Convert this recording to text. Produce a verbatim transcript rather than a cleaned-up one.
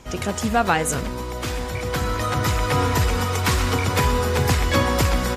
dekorativerweise.